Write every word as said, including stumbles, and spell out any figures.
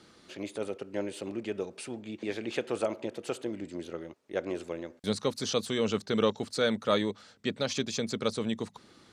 Maszynista zatrudniony są ludzie do obsługi. Jeżeli się to zamknie, to co z tymi ludźmi zrobią, jak nie zwolnią? Związkowcy szacują, że w tym roku w całym kraju piętnaście tysięcy pracowników